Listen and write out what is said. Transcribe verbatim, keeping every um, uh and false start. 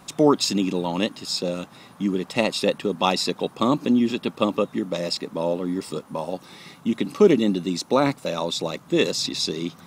sports needle on it. It's, uh, you would attach that to a bicycle pump and use it to pump up your basketball or your football. You can put it into these black valves like this, you see.